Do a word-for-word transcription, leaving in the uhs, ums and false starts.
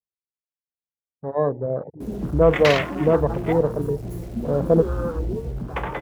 اه ده لعبة لعبة خطيرة. خلي آه، خلي